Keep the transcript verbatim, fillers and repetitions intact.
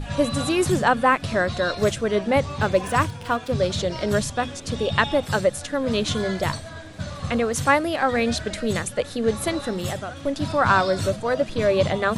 His disease was of that character which would admit of exact calculation in respect to the epoch of its termination in death, and it was finally arranged between us that he would send for me about twenty-four hours before the period announced